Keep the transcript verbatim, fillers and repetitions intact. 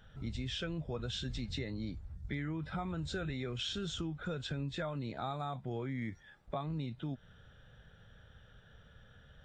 以及生活的实际建议。比如他们这里有世俗课程教你阿拉伯语，帮你读